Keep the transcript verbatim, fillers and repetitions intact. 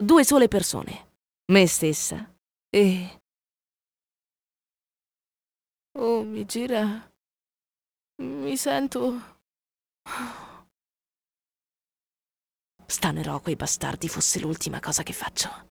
due sole persone, me stessa e... Oh, mi gira... Mi sento... Stanerò a quei bastardi fosse l'ultima cosa che faccio.